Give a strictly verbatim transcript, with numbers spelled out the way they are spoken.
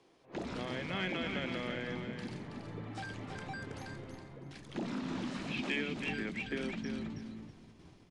Nein, nein, nein, nein, nein. Stirb, stirb, stirb, stirb.